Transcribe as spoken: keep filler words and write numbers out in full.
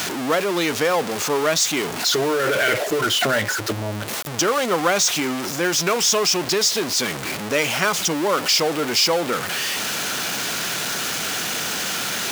readily available for rescue. So we're at, at a quarter strength at the moment. During a rescue, there's no social distancing. They have to work shoulder to shoulder.